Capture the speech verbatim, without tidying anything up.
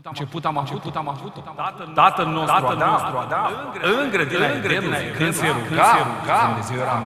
Început am avut, am avut, Tatăl nostru, Tatăl nostru, Adam, în grădina Edenului, când se ruga, Dumnezeu era